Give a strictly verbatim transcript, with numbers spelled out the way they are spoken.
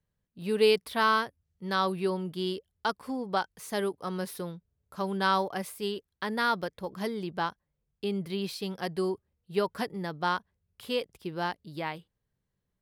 ꯌꯨꯔꯦꯊ꯭ꯔꯥ, ꯅꯥꯎꯌꯣꯝꯒꯤ ꯑꯈꯨꯕ ꯁꯔꯨꯛ ꯑꯃꯁꯨꯡ ꯈꯧꯅꯥꯎ ꯑꯁꯤ ꯑꯅꯥꯕ ꯊꯣꯛꯍꯜꯂꯤꯕ ꯏꯟꯗ꯭ꯔꯤꯁꯤꯡ ꯑꯗꯨ ꯌꯣꯛꯈꯠꯅꯕ ꯈꯦꯠꯈꯤꯕ ꯌꯥꯏ꯫